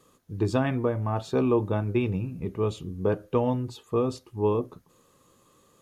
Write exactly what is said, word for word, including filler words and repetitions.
Designed by Marcello Gandini, it was Bertone's first work.